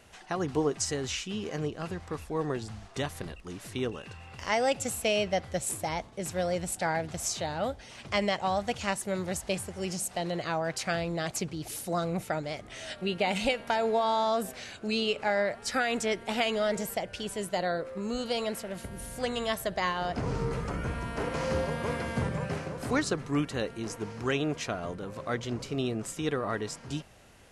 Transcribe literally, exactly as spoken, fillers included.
Hallie Bullitt says she and the other performers definitely feel it. I like to say that the set is really the star of this show, and that all of the cast members basically just spend an hour trying not to be flung from it. We get hit by walls, we are trying to hang on to set pieces that are moving and sort of flinging us about. Fuerza Bruta is the brainchild of Argentinian theater artist Di